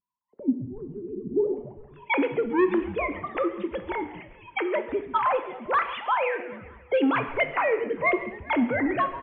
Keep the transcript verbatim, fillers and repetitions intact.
And if the rubies get close to the tent and let his eyes flash fire, they might set fire to the tent and burn it up.